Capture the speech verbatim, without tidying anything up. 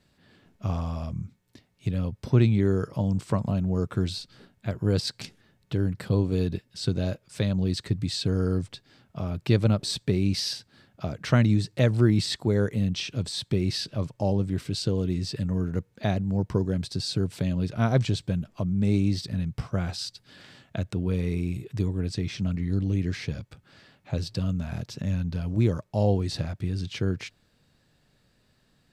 um, you know, putting your own frontline workers at risk during COVID so that families could be served, uh, giving up space, uh, trying to use every square inch of space of all of your facilities in order to add more programs to serve families. I've just been amazed and impressed at the way the organization under your leadership has done that. And uh, we are always happy as a church